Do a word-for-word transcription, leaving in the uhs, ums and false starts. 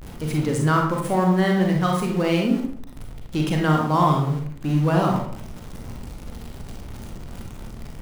If he does not perform them in a healthy way, he cannot long be well.